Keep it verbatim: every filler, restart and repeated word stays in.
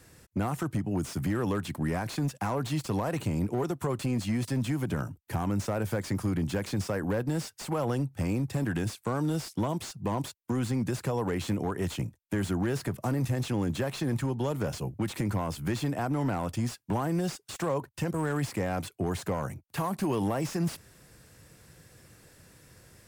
Not for people with severe allergic reactions, allergies to lidocaine, or the proteins used in Juvederm. Common side effects include injection site redness, swelling, pain, tenderness, firmness, lumps, bumps, bruising, discoloration, or itching. There's a risk of unintentional injection into a blood vessel, which can cause vision abnormalities, blindness, stroke, temporary scabs, or scarring. Talk to a licensed